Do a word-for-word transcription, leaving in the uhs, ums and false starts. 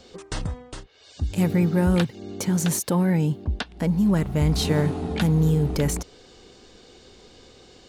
Every road tells a story, a new adventure, a new destination.